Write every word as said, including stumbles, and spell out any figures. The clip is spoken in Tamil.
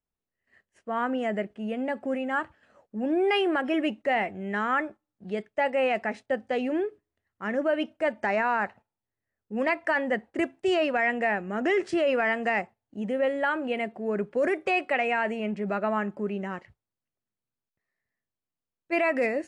சுவாமி அதற்கு என்ன கூறினார்? உன்னை மகிழ்விக்க நான் எத்தகைய கஷ்டத்தையும் அனுபவிக்க தயார். உனக்கு அந்த திருப்தியை வழங்க, மகிழ்ச்சியை வழங்க இதுவெல்லாம் எனக்கு ஒரு பொருட்டே கிடையாது என்று பகவான் கூறினார். பிறகு